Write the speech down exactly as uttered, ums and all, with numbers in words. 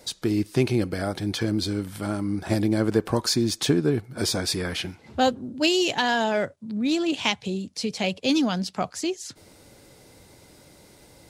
be thinking about in terms of um, handing over their proxies to the association? Well, we are really happy to take anyone's proxies.